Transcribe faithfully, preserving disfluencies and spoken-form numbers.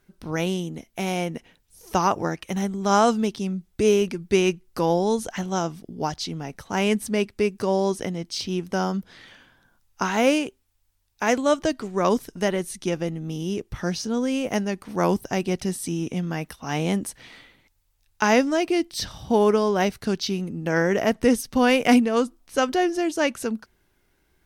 brain and thought work. And I love making big, big goals. I love watching my clients make big goals and achieve them. I I love the growth that it's given me personally and the growth I get to see in my clients. I'm like a total life coaching nerd at this point. I know sometimes there's like some